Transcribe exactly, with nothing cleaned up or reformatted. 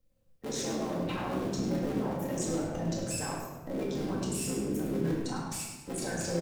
Show more empowerment to live your life as your authentic self and make you want to see from the rooftops. It starts to